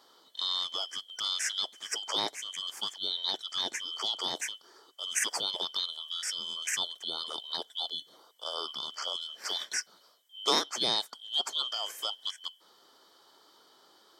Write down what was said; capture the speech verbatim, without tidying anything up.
Uh, that could uh, snap some crops into the first one out the top of the crop option. And the second one out there is uh, seventh one out not double uh, the Italian French. Dark craft, looking about that was the